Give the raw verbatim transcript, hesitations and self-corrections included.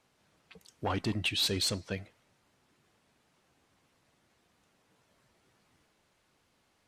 Why didn't you say something?